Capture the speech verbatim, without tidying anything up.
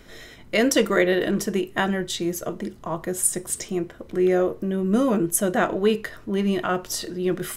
integrated into the energies of the August sixteenth Leo new moon. So that week leading up to, you know, before